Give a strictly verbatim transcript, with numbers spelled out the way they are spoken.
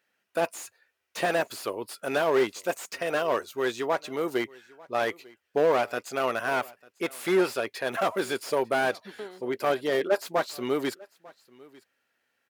That's ten episodes, an hour each. That's ten hours. Whereas you watch a movie like Borat, that's an hour and a half. It feels like ten hours. It's so bad. But we thought, yeah, let's watch some movies.